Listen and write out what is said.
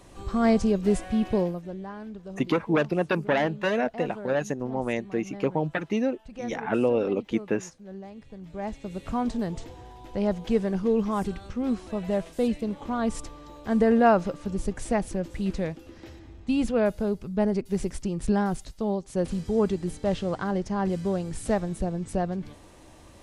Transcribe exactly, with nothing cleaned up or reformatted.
Si quieres jugarte una temporada entera, te la juegas en un momento, y si quieres jugar un partido, ya lo, lo quitas. They have given wholehearted proof of their faith in Christ and their love for the successor of Peter. These were Pope Benedict the sixteenth's last thoughts as he boarded the special Alitalia Boeing seven seventy-seven